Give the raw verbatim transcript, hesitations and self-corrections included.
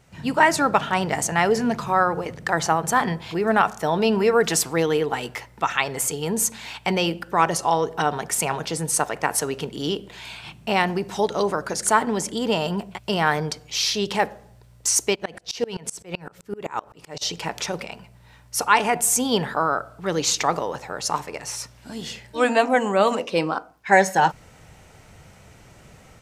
You guys were behind us, and I was in the car with Garcelle and Sutton. We were not filming, we were just really like behind the scenes, and they brought us all um, like sandwiches and stuff like that so we can eat. And we pulled over because Sutton was eating, and she kept spit like chewing and spitting her food out because she kept choking. So I had seen her really struggle with her esophagus. Remember in Rome it came up? Her esophagus.